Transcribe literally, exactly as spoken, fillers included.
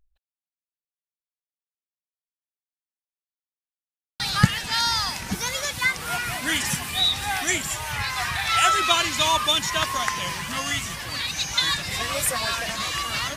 Reese, Reese, everybody's all bunched up right there. There's no reason for it.